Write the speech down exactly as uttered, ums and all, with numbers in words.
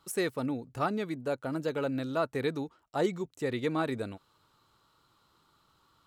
ಯೋಸೇಫನು ಧಾನ್ಯವಿದ್ದ ಕಣಜಗಳನ್ನೆಲ್ಲಾ ತೆರೆದು ಐಗುಪ್ತ್ಯರಿಗೆ ಮಾರಿದನು.